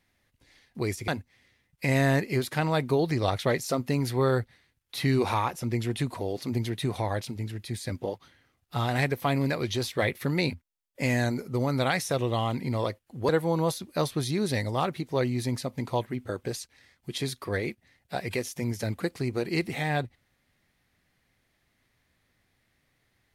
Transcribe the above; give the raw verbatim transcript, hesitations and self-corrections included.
ways to get done. And it was kind of like Goldilocks, right? Some things were too hot, some things were too cold, some things were too hard, some things were too simple. Uh, and I had to find one that was just right for me. And the one that I settled on, you know, like what everyone else, else was using. A lot of people are using something called Repurpose, which is great. Uh, it gets things done quickly, but it had